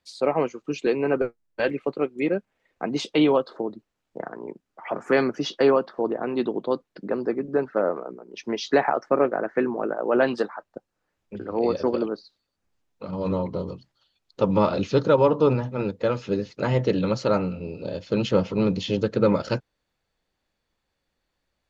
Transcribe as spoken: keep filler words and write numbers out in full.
الصراحة ما شفتوش لأن أنا بقالي فترة كبيرة ما عنديش أي وقت فاضي. يعني حرفيا ما فيش أي وقت فاضي، عندي ضغوطات جامدة جدا، فمش مش لاحق أتفرج على فيلم ولا ولا أنزل حتى، اللي هو هي شغل بس. هو انا والله برضه. طب ما الفكرة برضه إن إحنا بنتكلم في, في ناحية اللي مثلا فيلم شبه فيلم الدشاش ده كده ما أخدش